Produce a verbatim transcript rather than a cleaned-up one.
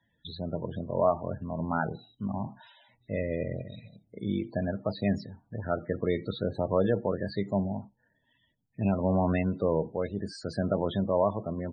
sesenta por ciento abajo es normal, ¿no? Eh, y tener paciencia, dejar que el proyecto se desarrolle, porque así como en algún momento puedes ir sesenta por ciento abajo, también